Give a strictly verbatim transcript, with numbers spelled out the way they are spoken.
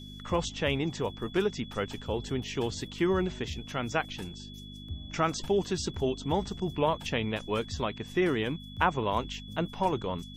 cross-chain interoperability protocol to ensure secure and efficient transactions. Transporter supports multiple blockchain networks like Ethereum, Avalanche, and Polygon,